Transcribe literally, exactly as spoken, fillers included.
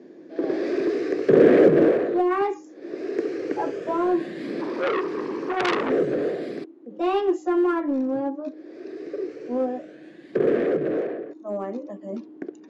Yes, upon. Dang, someone whoever. What? Oh, what? Okay.